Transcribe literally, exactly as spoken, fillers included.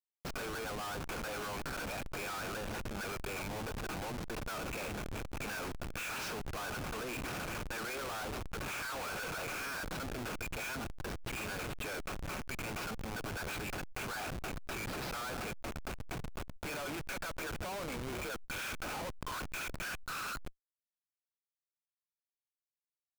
they realised that they were on kind of F B I lists and they were being monitored, and once they started getting, you know, hassled by the police, they realised the power that they had, something that began as a teenage joke, became something that was actually a threat to society. You know, you pick up your phone and you hear